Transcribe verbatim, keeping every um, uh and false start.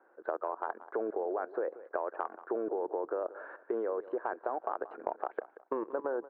遭高喊中国万岁，高唱中国国歌，并有西汉脏话的情况发生。嗯，那么